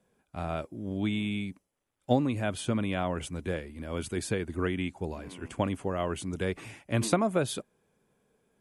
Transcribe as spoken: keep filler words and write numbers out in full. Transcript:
Uh, we only have so many hours in the day, you know, as they say, the great equalizer, twenty-four hours in the day. And some of us